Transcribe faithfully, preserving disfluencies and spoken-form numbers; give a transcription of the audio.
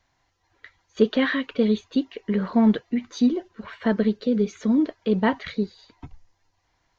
Ces caractéristiques le rendent utile pour fabriquer des sondes et batteries.